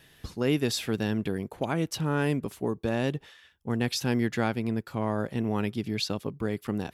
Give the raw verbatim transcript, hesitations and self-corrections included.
play this for them during quiet time, before bed, or next time you're driving in the car and want to give yourself a break from that